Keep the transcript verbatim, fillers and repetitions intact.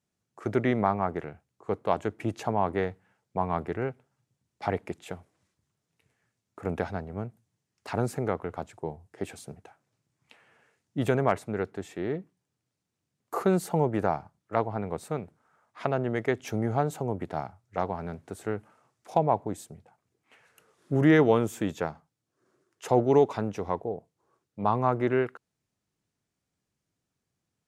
그들이 망하기를, 그것도 아주 비참하게 망하기를 바랬겠죠. 그런데 하나님은 다른 생각을 가지고 계셨습니다. 이전에 말씀드렸듯이 큰 성읍이다 라고 하는 것은 하나님에게 중요한 성읍이다 라고 하는 뜻을 포함하고 있습니다. 우리의 원수이자 적으로 간주하고 망하기를